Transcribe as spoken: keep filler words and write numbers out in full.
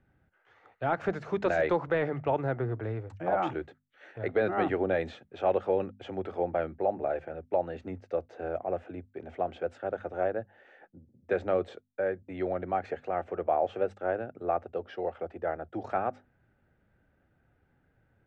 Ja, ik vind het goed dat nee. ze toch bij hun plan hebben gebleven. Ja. Absoluut. Ja. Ik ben het ja. met Jeroen eens. Ze, hadden gewoon, ze moeten gewoon bij hun plan blijven. En het plan is niet dat uh, Alaphilippe in de Vlaamse wedstrijden gaat rijden. Desnoods, uh, die jongen die maakt zich klaar voor de Waalse wedstrijden. Laat het ook zorgen dat hij daar naartoe gaat.